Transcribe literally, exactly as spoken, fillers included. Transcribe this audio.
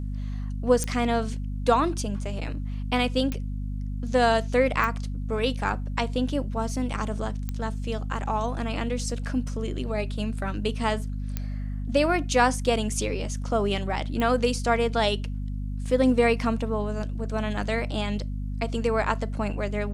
was kind of daunting to him. And I think the third act breakup, I think it wasn't out of left, left field at all, and I understood completely where it came from, because they were just getting serious, Chloe and Red. You know, they started, like, feeling very comfortable with with one another, and I think they were at the point where they